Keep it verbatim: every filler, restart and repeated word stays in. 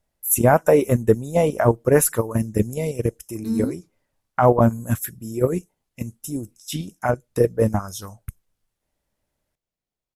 Sciataj endemiaj aŭ preskaŭ endemiaj reptilioj aŭ amfibioj en tiu ĉi altebenaĵo.